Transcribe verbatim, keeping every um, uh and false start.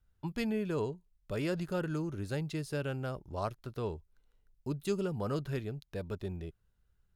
కంపెనీలో పై అధికారులు రిజైన్ చేసారన్న వార్తతో ఉద్యోగుల మనోధైర్యం దెబ్బతింది.